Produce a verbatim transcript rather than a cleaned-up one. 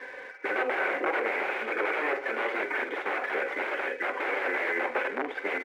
должны предусматривать, например, прогулки, борьбу с ним.